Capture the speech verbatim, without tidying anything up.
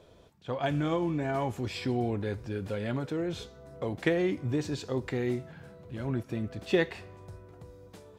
So I know now for sure that the diameter is okay, this is okay. The only thing to check